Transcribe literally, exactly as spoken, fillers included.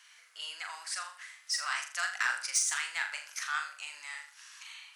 in also. So I thought I'll just sign up and come and uh,